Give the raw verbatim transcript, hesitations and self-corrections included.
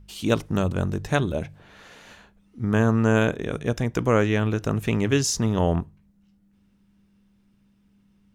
helt nödvändigt heller. Men eh, jag, jag tänkte bara ge en liten fingervisning om